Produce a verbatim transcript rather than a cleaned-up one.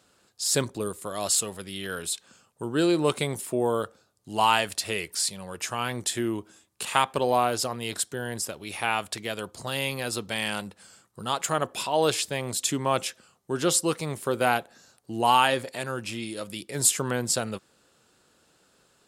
simpler for us over the years. We're really looking for live takes. You know, we're trying to capitalize on the experience that we have together playing as a band. We're not trying to polish things too much. We're just looking for that live energy of the instruments and the